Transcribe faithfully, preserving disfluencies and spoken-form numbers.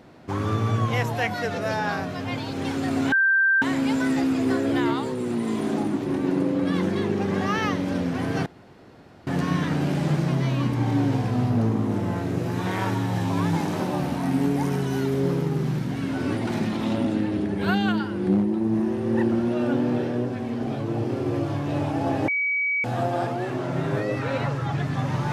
Esta é que dá. Não.